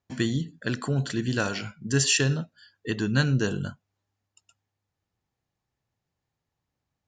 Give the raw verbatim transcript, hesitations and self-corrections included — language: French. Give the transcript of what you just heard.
Au pays, elle compte les villages d'Eschen et de Nendel.